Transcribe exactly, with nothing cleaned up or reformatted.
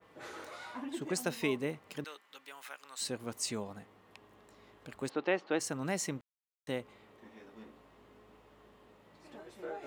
Su questa fede credo dobbiamo fare un'osservazione. Per questo testo essa non è semplicemente